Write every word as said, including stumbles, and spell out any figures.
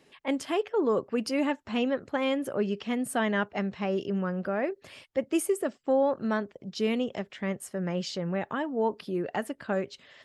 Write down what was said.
And take a look. We do have payment plans, or you can sign up and pay in one go. But this is a four-month journey of transformation where I walk you as a coach